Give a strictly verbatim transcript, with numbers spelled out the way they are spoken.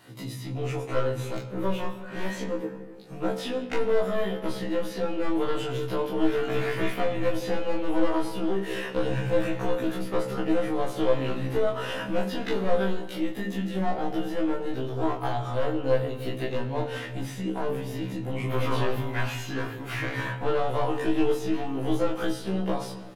Ici, bonjour Clarisse. Bonjour, merci beaucoup. Mathieu Pénaret, parce qu'il y a aussi un homme, voilà, j'étais entouré de votre femme, il y a aussi un homme, me voilà rassuré. Euh, quoi que tout se passe très bien, je vous rassure, amis auditeurs. Mathieu Pénaret, qui est étudiant en deuxième année de droit à Rennes, et qui est également ici en visite. Bonjour, bonjour à vous, merci à vous. Voilà, on va recueillir aussi vos, vos impressions parce